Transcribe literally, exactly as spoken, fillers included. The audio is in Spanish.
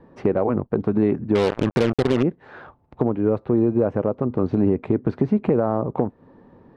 si era bueno. Entonces yo entré a intervenir, como yo ya estoy desde hace rato, entonces le dije que pues que sí, que era con